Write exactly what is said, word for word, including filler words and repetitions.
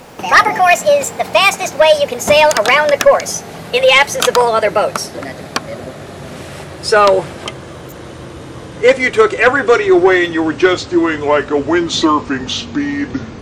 Proper course is the fastest way you can sail around the course in the absence of all other boats. So, if you took everybody away and you were just doing like a windsurfing speed